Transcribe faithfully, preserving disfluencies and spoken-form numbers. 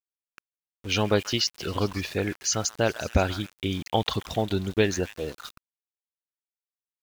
Jean-Baptiste Rebuffel s'installe à Paris et y entreprend de nouvelles affaires.